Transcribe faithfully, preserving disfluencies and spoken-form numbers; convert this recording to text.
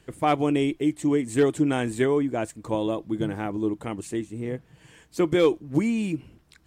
five one eight, eight two eight, zero two nine zero. You guys can call up. We're going to have a little conversation here. So, Bill, we